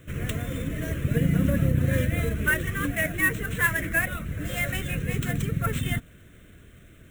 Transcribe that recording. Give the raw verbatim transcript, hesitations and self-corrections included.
माझं नाव प्रज्ञा अशोक सावरकर, मी M A लिटरेचरची first year